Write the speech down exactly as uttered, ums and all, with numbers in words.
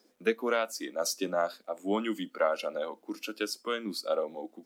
dekorácie na stenách a vôňu vyprážaného kurčaťa spojenú s arómou